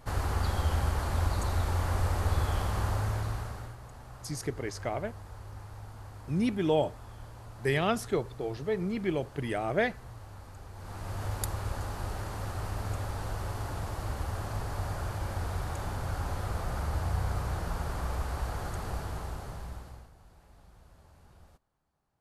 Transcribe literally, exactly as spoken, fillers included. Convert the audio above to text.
Policijske preiskave, ni bilo dejanske obtožbe, ni bilo prijave.